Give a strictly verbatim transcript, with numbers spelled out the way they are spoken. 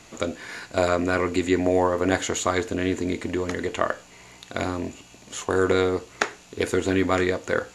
And um, that'll give you more of an exercise than anything you can do on your guitar. Um, swear to, if there's anybody up there.